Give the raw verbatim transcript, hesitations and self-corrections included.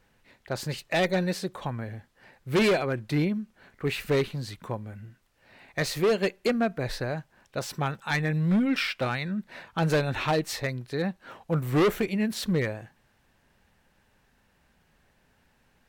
dass nicht Ärgernisse komme, wehe aber dem, durch welchen sie kommen. Es wäre immer besser, dass man einen Mühlstein an seinen Hals hängte und würfe ihn ins Meer.